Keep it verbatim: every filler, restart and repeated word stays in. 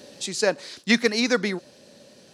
She said, you can either be